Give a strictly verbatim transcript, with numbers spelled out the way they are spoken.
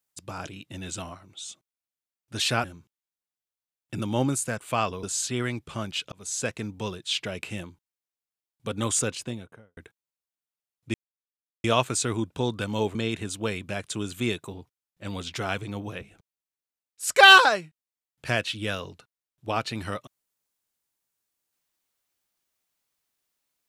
his body in his arms. The shot him. In the moments that follow, the searing punch of a second bullet strike him. But no such thing occurred. The, the officer who'd pulled them over made his way back to his vehicle and was driving away. "Sky!" Patch yelled, watching her